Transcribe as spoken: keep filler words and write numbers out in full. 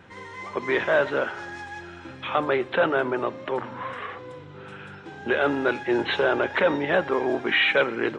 وبهذا حميتنا من الضر، لأن الإنسان كم يدعو بالشر